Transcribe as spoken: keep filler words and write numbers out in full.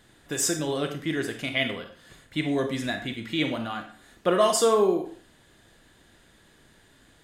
the signal to other computers that can't handle it. People were abusing that in PvP and whatnot. But it also